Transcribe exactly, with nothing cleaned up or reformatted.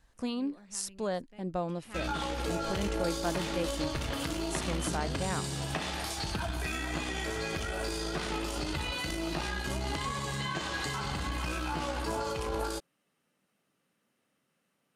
Clean, split, and bone the fish, and put into a buttered baking pan, skin side down.